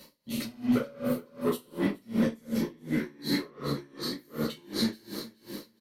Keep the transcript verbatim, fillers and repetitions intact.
costruiti nei cantieri inglesi, olandesi, francesi